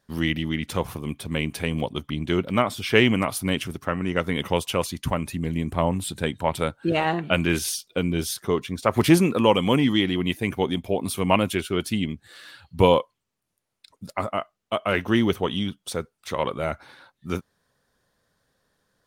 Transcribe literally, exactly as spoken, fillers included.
really, really tough for them to maintain what they've been doing. And that's a shame, and that's the nature of the Premier League. I think it cost Chelsea twenty million pounds to take Potter yeah. and his and his coaching staff, which isn't a lot of money, really, when you think about the importance of a manager to a team. But I, I, I agree with what you said, Charlotte, there. The